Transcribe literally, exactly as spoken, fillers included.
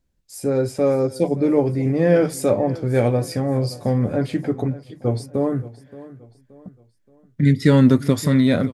Ça, ça sort de l'ordinaire, ça entre vers la science, comme, un petit peu comme docteur Stone. Même si en docteur Stone, il y a un